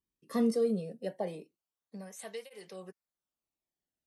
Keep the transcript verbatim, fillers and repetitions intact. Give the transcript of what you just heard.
感情移入、やっぱり、あの、喋れる動物